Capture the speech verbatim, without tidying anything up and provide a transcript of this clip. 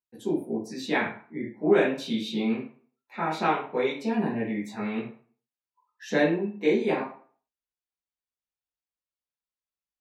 的祝福之下，与仆人起行，踏上回迦南的旅程。神给亚